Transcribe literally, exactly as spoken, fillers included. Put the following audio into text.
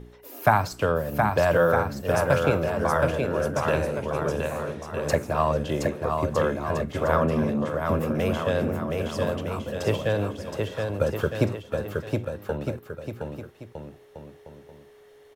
faster and faster, better, faster, especially in the environment where today, technology, technology, people are kind of drowning in information, information, competition, competition. But for people, but for people, for people, for people, for people.